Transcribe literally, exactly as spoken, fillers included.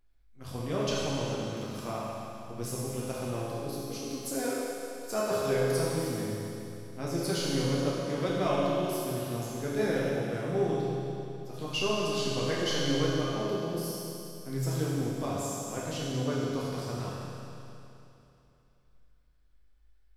מכוניות שחונות על מתחתך או בסמוך לתחנת האוטובוס, הוא פשוט יוצא קצת אחרי או קצת לפני. ואז יוצא שאני יורד באוטובוס ונכנס בגדר או בעמוד. צריך לחשוב על זה שברגע שאני יורד באוטובוס, אני צריך להיות מאופס, ברגע שאני יורד בתוך תחנה.